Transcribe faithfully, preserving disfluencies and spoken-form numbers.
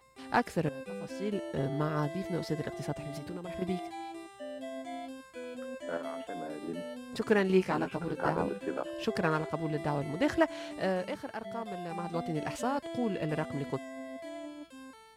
أكثر تفاصيل مع ضيفنا أستاذ الاقتصاد حمزي تونة. مرحبا بيك. شكرا لك على قبول الدعوة. شكرا على قبول الدعوة والمداخلة. آخر أرقام المعهد الوطني للإحصاء تقول الرقم اللي كنت